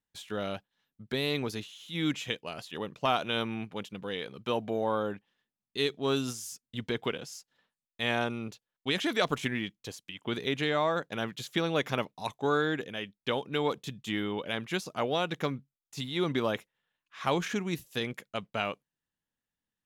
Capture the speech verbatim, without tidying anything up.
Orchestra. Bang was a huge hit last year. Went platinum, went to number eight on the Billboard. It was ubiquitous. And we actually have the opportunity to speak with A J R, and I'm just feeling like kind of awkward, and I don't know what to do. And I'm just, I wanted to come to you and be like, how should we think about